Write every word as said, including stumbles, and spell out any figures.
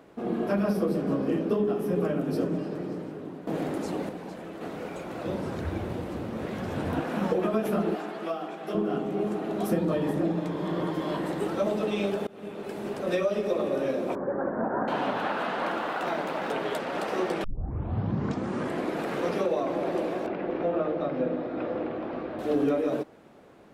高橋投手にとってどんな先輩なんでしょう。岡林さんはどんな先輩ですか。本当に粘りっ子なので、今日はホームラン打ったんで、もうやりや